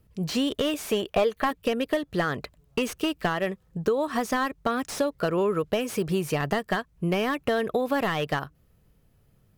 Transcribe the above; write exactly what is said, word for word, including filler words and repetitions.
जी ए C L का chemical plant, इसके कारण दो हज़ार पाँच सौ करोड़ रुपए से भी ज़्यादा का नया टर्नओवर आएगा।